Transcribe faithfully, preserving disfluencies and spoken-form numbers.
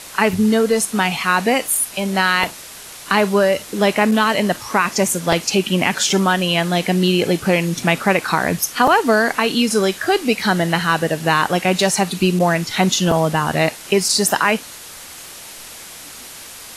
I've noticed my habits in that I would, like, I'm not in the practice of, like, taking extra money and, like, immediately putting it into my credit cards. However, I easily could become in the habit of that. Like, I just have to be more intentional about it. It's just that I